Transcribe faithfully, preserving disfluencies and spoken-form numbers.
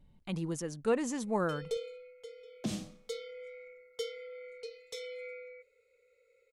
and he was as good as his word.